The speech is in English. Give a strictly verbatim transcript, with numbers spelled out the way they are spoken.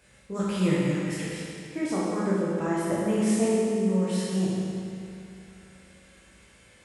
Look here, youngsters, here's a word of advice that may save you your skin.